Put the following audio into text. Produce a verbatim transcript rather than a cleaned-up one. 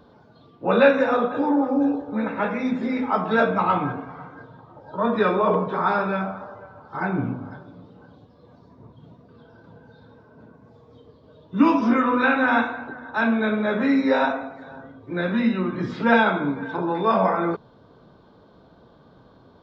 والذي أذكره من حديث عبد الله بن عمرو رضي الله تعالى عنه يظهر لنا أن النبي نبي الإسلام صلى الله عليه وسلم